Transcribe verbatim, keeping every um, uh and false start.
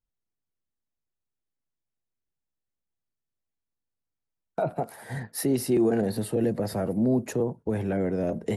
Sí, sí, bueno, eso suele pasar mucho, pues la verdad